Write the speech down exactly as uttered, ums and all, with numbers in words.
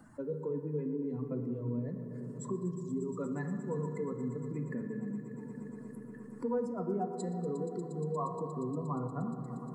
अगर कोई भी वैल्यू यहाँ पर दिया हुआ है उसको जस्ट जीरो करना है और ओके बटन पर क्लिक कर देना है। तो गाइस अभी आप चेक करोगे तो जो आपको प्रॉब्लम आ रहा था